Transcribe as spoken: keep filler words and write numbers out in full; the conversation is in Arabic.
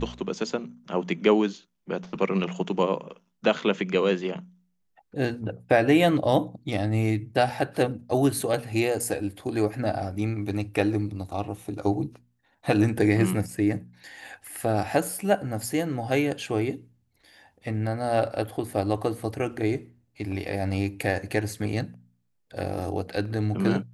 تخطب اساسا او تتجوز، باعتبار ان الخطوبة داخلة في الجواز يعني. آه، فعليا اه يعني ده حتى اول سؤال هي سألته لي واحنا قاعدين بنتكلم بنتعرف في الاول: هل انت جاهز امم. نفسيا؟ فحاسس لا، نفسيا مهيأ شوية ان انا ادخل في علاقة الفترة الجاية، اللي يعني ك- كرسميا، آه، واتقدم وكده. تمام.